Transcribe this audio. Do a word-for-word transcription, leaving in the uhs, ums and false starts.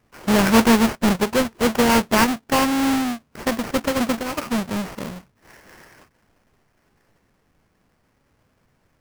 nosotros dos tampoco he quedado tan, tan satisfecha con tu trabajo, entonces...